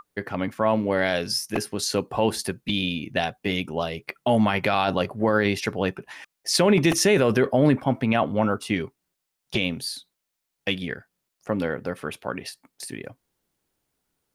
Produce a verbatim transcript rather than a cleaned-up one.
you're coming from, whereas this was supposed to be that big, like, oh my god, like worries triple A. But Sony did say though they're only pumping out one or two games a year from their their first party studio.